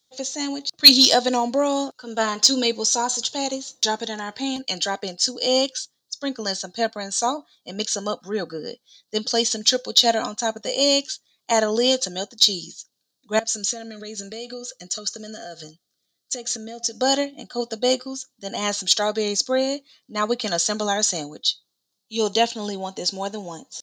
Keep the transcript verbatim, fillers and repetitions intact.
breakfast sandwich. Preheat oven on broad. Combine two maple sausage patties. Drop it in our pan and drop in two eggs. Sprinkle in some pepper and salt and mix them up real good. Then place some triple cheddar on top of the eggs. Add a lid to melt the cheese. Grab some cinnamon raisin bagels and toast them in the oven. Take some melted butter and coat the bagels. Then add some strawberry spread. Now we can assemble our sandwich. You'll definitely want this more than once.